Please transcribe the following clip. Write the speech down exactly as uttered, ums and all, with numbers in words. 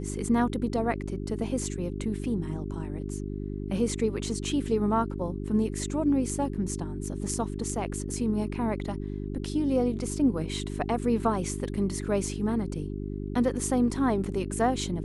This is now to be directed to the history of two female pirates, a history which is chiefly remarkable from the extraordinary circumstance of the softer sex assuming a character peculiarly distinguished for every vice that can disgrace humanity, and at the same time for the exertion of